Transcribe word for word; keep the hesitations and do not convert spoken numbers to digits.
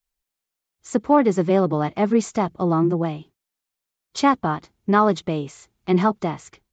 Support is available at every step along the way. Chatbot, knowledge base, and help desk.